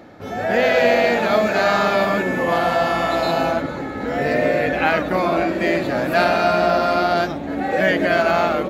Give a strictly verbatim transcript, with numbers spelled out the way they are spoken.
هنا الأنوار للأكل جلال ذكرى